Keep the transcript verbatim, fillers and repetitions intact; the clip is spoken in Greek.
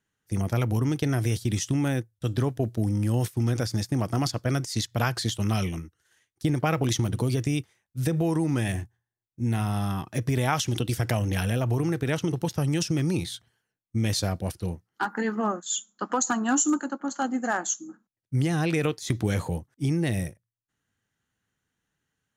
συναισθήματα, αλλά μπορούμε και να διαχειριστούμε τον τρόπο που νιώθουμε τα συναισθήματά μας απέναντι στις πράξεις των άλλων. Και είναι πάρα πολύ σημαντικό, γιατί δεν μπορούμε να επηρεάσουμε το τι θα κάνουν οι άλλοι, αλλά μπορούμε να επηρεάσουμε το πώς θα νιώσουμε εμείς μέσα από αυτό. Ακριβώς. Το πώς θα νιώσουμε και το πώς θα αντιδράσουμε. Μια άλλη ερώτηση που έχω είναι,